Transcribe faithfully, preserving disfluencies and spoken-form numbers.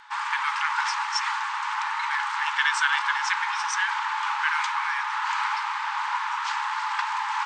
en otra ocasión, sí. Me, me interesa la experiencia que quise hacer, pero no me dio tiempo.